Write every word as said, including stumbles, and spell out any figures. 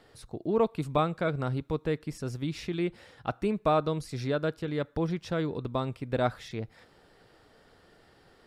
Úroky v bankách na hypotéky sa zvýšili a tým pádom si žiadatelia požičajú od banky drahšie.